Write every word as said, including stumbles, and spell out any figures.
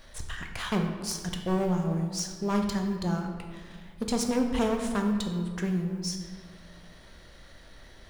The pack hunts at all hours, light and dark. It is no pale phantom of dreams.